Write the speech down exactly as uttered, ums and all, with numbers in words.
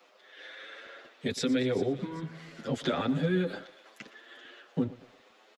Jetzt sind wir hier oben auf der Anhöhe und